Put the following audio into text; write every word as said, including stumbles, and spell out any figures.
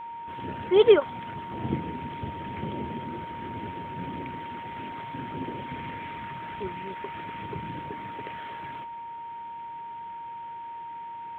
Ne diyor?